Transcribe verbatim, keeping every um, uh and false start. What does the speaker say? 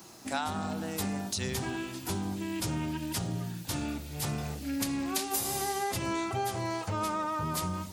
Collie too.